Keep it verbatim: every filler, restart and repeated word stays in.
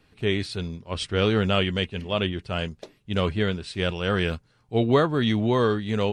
case in Australia, and now you're making a lot of your time, you know, here in the Seattle area, or wherever you were, you know,